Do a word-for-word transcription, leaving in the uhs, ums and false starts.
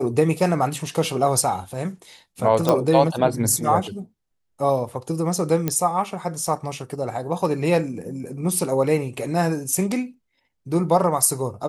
قدامي كان، أنا ما عنديش مشكله اشرب القهوه ساقعه، فاهم؟ اه، فبتفضل تق- قدامي تقعد مثلا من تمزمز الساعه فيها كده. عشرة. اه، فبتفضل مثلا قدامي من الساعه عشرة لحد الساعه اتناشر كده ولا حاجه، باخد اللي هي ال- ال- النص الاولاني كانها سنجل، دول بره مع السيجاره